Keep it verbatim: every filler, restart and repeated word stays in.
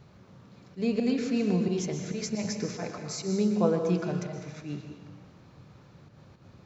Legally free movies and free snacks to fight consuming quality content for free.